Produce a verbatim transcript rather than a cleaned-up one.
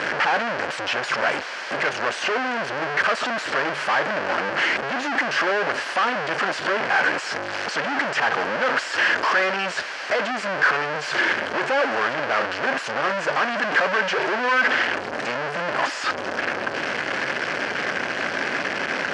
a pattern that's just right, because Rust-Oleum's new Custom Spray five in one gives you control with five different spray patterns, so you can tackle nooks, crannies, edges, and curves without worrying about drips, runs, uneven coverage, or anything else.